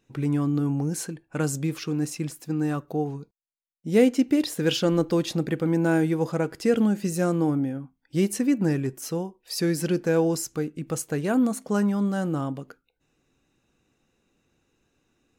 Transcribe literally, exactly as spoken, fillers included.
плененную мысль, разбившую насильственные оковы. Я и теперь совершенно точно припоминаю его характерную физиономию. Яйцевидное лицо, все изрытое оспой и постоянно склоненное на бок.